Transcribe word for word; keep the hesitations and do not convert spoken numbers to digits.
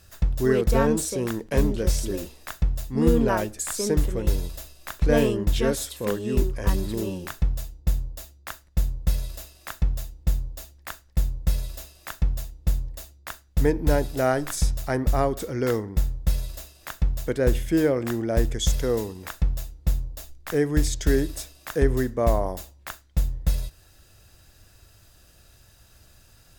We're dancing endlessly, moonlight symphony, playing just for you and me. Midnight lights, I'm out alone, but I feel you like a stone. Every street, every bar,